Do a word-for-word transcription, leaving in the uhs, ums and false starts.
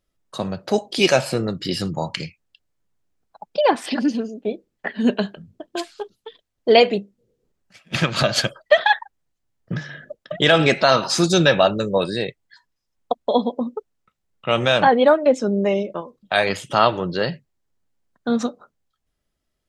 그러면 토끼가 쓰는 빗은 뭐게? 토끼가 쓰는 비? 레빗. 맞아. 이런 게 딱 수준에 맞는 거지. 그러면, 난 이런 게 좋네. 어. 알겠어. 다음 문제. 그래서